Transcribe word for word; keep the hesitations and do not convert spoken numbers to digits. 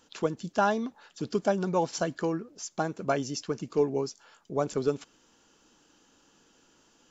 twenty times. The total number of cycles spent by this twenty call was one thousand